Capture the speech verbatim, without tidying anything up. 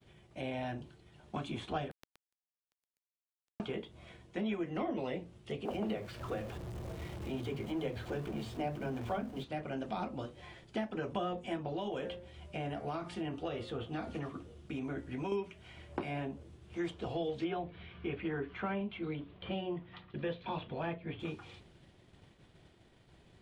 And once you slide it, then you would normally take an index clip. And you take an index clip and you snap it on the front and you snap it on the bottom, but snap it above and below it, and it locks it in place, so it's not going to be removed. And here's the whole deal. If you're trying to retain the best possible accuracy,